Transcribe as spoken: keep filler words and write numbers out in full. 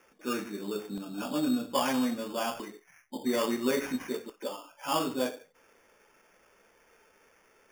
Very good listening on that one. And then finally, and then lastly, will be our relationship with God. How does that